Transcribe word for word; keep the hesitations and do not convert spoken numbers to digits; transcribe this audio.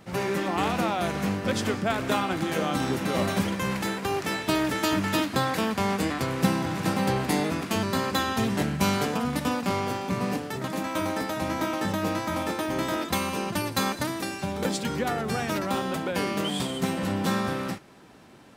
All right, Mister Pat Donahue on guitar. Mister Gary Rayner on the bass.